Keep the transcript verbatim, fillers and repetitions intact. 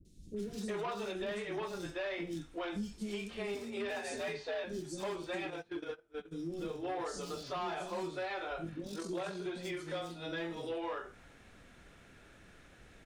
It wasn't a day. It wasn't the day when he came in and they said, "Hosanna to the, the, the Lord, the Messiah. Hosanna! Blessed is he who comes in the name of the Lord."